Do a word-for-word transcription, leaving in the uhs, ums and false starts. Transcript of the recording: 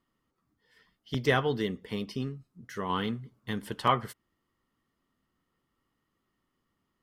He dabbled in painting, drawing and photography.